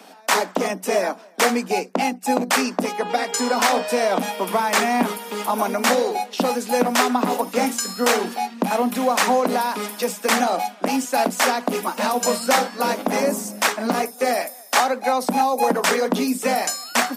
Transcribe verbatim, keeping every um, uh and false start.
I can't tell. Let me get in too deep, take her back to the hotel. But right now, I'm on the move. Show this little mama how a gangster groove. I don't do a whole lot, just enough. Lean side to side, keep my elbows up like this and like that. All the girls know where the real G's at.